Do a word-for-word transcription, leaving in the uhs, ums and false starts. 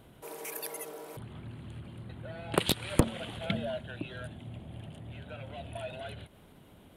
Uh, we have a kayaker here. He's going to run my life.